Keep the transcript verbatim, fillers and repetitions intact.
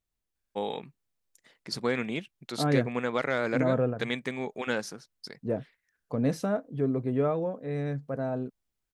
o que se pueden unir, entonces Ah, queda ya, como una barra una larga. barra larga. También tengo una de esas, sí. Ya. Con esa, yo lo que yo hago es para,